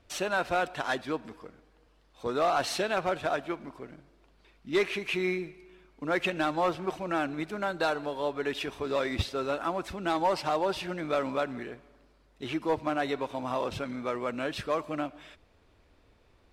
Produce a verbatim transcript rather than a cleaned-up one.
سه نفر تعجب میکنه. خدا از سه نفر تعجب میکنه. یکی که اونایی که نماز میخونن میدونن در مقابل چه خدایی ایستادن، اما تو نماز حواسشون این ور اون ور میره. یکی گفت من اگه بخوام حواسم این ور اون ور نره چیکار کنم؟